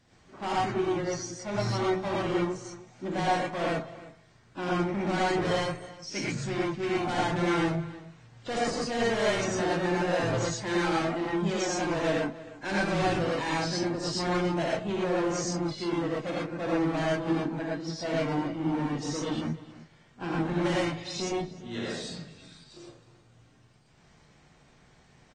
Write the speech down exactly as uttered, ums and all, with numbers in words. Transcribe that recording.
Coffee Beaters, Coastline Holdings, Nevada Corp, um, combined with six three three five nine. Justice Federates had been under this panel, and he assembled unavoidable action this morning, but he will listen to the public recording argument and participate in the decision. Um, are you ready to proceed? Yes.